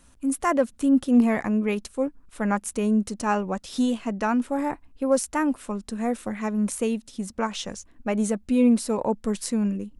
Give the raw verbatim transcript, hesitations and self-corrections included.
Instead of thinking her ungrateful for not staying to tell what he had done for her, he was thankful to her for having saved his blushes by disappearing so opportunely.